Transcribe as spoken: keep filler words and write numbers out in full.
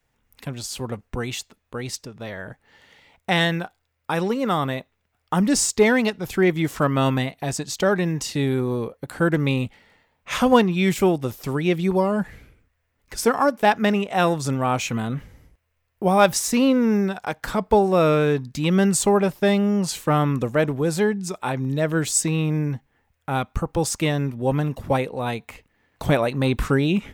kind of just sort of braced, braced there. And I lean on it. I'm just staring at the three of you for a moment as it's starting to occur to me how unusual the three of you are. Because there aren't that many elves in Rashomon. While I've seen a couple of demon sort of things from the Red Wizards, I've never seen a purple-skinned woman quite like quite like Maypri.